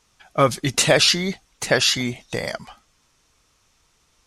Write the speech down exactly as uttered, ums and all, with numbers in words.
Of Iteshi Teshi Dam.